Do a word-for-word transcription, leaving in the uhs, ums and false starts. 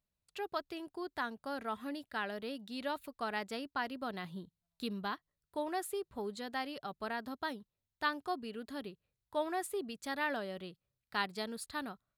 ରାଷ୍ଟ୍ରପତିଙ୍କୁ ତାଙ୍କ ରହଣି କାଳରେ ଗିରଫ କରାଯାଇ ପାରିବ ନାହିଁ କିମ୍ବା କୌଣସି ଫୌଜଦାରୀ ଅପରାଧ ପାଇଁ ତାଙ୍କ ବିରୁଦ୍ଧରେ କୌଣସି ବିଚାରାଳୟରେ କାର୍ଯ୍ୟାନୁଷ୍ଠାନ